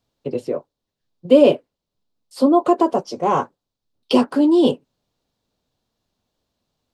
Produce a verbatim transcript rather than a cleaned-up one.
けですよ。で、その方たちが逆に